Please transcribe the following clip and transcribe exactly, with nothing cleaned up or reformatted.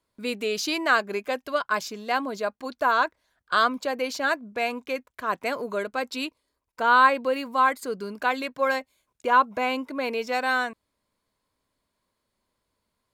विदेशी नागरिकत्व आशिल्ल्या म्हज्या पुताक आमच्या देशांत बँकेंत खातें उगडपाची काय बरी वाट सोदून काडली पळय त्या बँक मॅनेजरान.